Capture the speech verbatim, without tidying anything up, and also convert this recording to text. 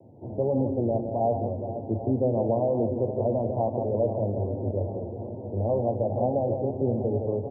filaments in that plasma, which we then allow and put right on top of the electron beam projector. So now we have that ionized lithium vapor